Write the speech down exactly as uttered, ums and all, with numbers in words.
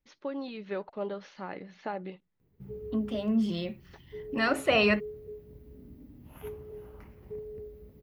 disponível quando eu saio, sabe? Entendi. Não sei, eu